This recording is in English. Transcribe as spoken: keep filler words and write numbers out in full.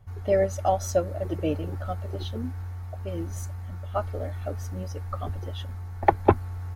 There is also a debating competition, quiz and popular house music competition.